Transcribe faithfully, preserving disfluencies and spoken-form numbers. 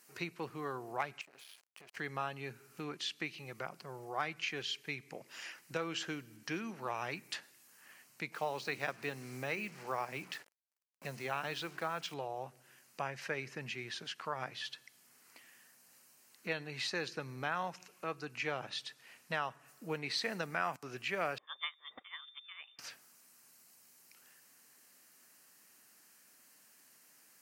people who are righteous. Just to remind you who it's speaking about, the righteous people. Those who do right because they have been made right in the eyes of God's law by faith in Jesus Christ. And he says the mouth of the just. Now, when he's saying the mouth of the just,